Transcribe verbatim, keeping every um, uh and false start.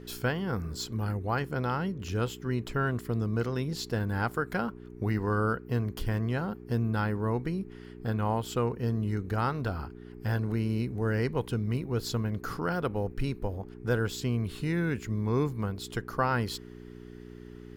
Fans, my wife and I just returned from the Middle East and Africa. We were in Kenya, in Nairobi, and also in Uganda. And we were able to meet with some incredible people that are seeing huge movements to Christ.